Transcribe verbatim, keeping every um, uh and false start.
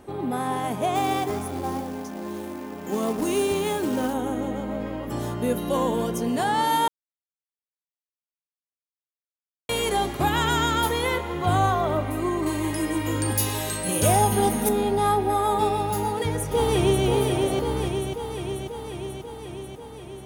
My head is light. Were we in love before tonight? A crowded ballroom. Everything I want is here.